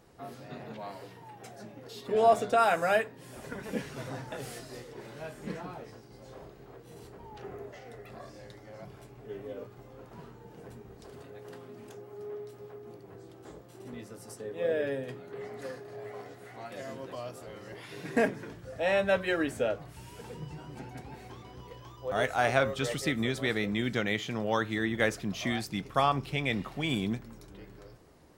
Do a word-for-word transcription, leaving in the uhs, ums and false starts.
Cool loss of time, right? There you go. He needs us to save. Yay! Terrible boss over. And that'd be a reset. All right, I have just received news. We have a new donation war here. You guys can choose the prom king and queen.